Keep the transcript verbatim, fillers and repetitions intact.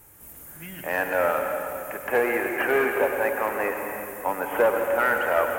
And uh, to tell you the truth, I think on the on the Seven Turns album,